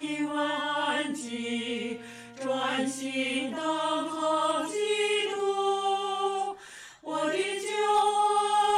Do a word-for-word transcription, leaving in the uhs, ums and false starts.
万计，专心等候基督，我的救恩。